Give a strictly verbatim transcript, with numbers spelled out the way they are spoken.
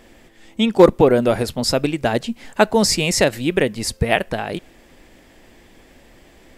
Incorporando a responsabilidade, a consciência vibra, desperta e